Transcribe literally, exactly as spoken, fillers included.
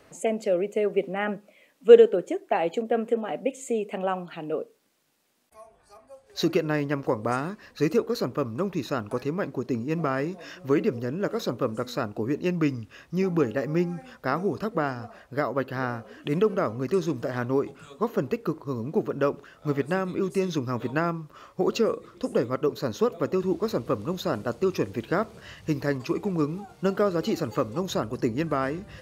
Center Retail Việt Nam vừa được tổ chức tại Trung tâm Thương mại Bixi Thăng Long, Hà Nội. Sự kiện này nhằm quảng bá, giới thiệu các sản phẩm nông thủy sản có thế mạnh của tỉnh Yên Bái, với điểm nhấn là các sản phẩm đặc sản của huyện Yên Bình như bưởi Đại Minh, cá hổ Thác Bà, gạo Bạch Hà đến đông đảo người tiêu dùng tại Hà Nội, góp phần tích cực hưởng ứng cuộc vận động người Việt Nam ưu tiên dùng hàng Việt Nam, hỗ trợ, thúc đẩy hoạt động sản xuất và tiêu thụ các sản phẩm nông sản đạt tiêu chuẩn Việt Gáp, hình thành chuỗi cung ứng, nâng cao giá trị sản phẩm nông sản của tỉnh Yên Bái,